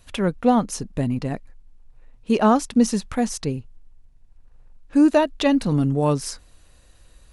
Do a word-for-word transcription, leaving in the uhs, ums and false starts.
After a glance at Bennydeck, he asked Missus Presty who that gentleman was.